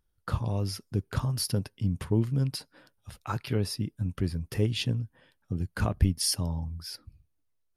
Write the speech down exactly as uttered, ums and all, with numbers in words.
cause the constant improvement of accuracy and presentation of the copied songs.